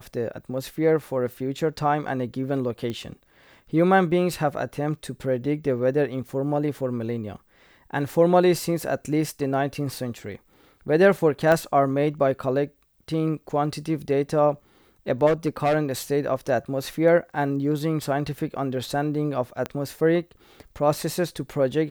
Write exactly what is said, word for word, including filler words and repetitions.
of the atmosphere for a future time and a given location. Human beings have attempted to predict the weather informally for millennia, and formally since at least the nineteenth century. Weather forecasts are made by collecting quantitative data about the current state of the atmosphere and using scientific understanding of atmospheric processes to project